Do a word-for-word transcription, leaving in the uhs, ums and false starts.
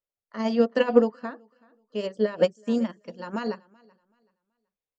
Hay otra bruja, que es la vecina, que es la mala.